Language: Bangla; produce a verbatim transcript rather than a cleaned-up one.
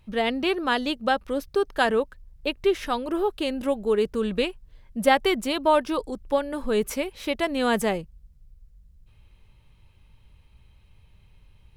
ব্র্যান্ডের মালিক বা প্রস্তুতকারক একটি সংগ্রহ কেন্দ্র গড়ে তুলবে যাতে যে বর্জ্য উৎপন্ন হয়েছে সেটা নেওয়া যায়।